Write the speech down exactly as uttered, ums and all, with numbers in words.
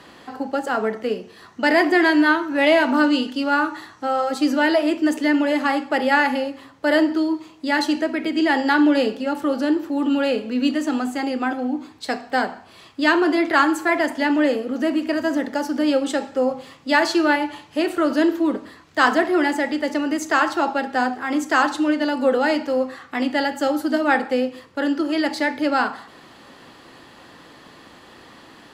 खूपच आवडते। बऱ्याच जणांना वेळेअभावी किंवा शिजवायला येत नसल्यामुळे हा एक पर्याय आहे, परंतु या शीतपेटीतील अन्नामुळे किंवा फ्रोझन फूडमुळे विविध समस्या निर्माण होऊ शकतात। यामध्ये ट्रान्स फॅट असल्यामुळे हृदयविकाराचा झटकासुद्धा येऊ शकतो। याशिवाय हे फ्रोझन फूड ताजं ठेवण्यासाठी त्याच्यामध्ये स्टार्च वापरतात आणि स्टार्चमुळे त्याला गोडवा येतो आणि त्याला चवसुद्धा वाढते, परंतु हे लक्षात ठेवा